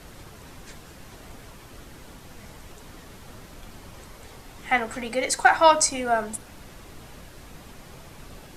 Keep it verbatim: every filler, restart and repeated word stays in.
handle pretty good. It's quite hard to um,